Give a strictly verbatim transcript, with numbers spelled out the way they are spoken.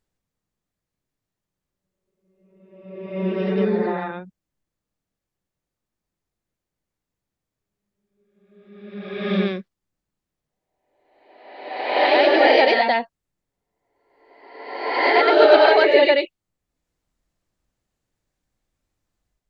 ايوه يا ريتا، انا كنت بخبط الجري.